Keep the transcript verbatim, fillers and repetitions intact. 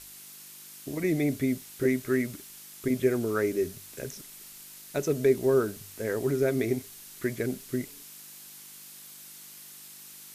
What do you mean pre pre pre pre-generated? That's that's a big word there. What does that mean? Pre-gen pre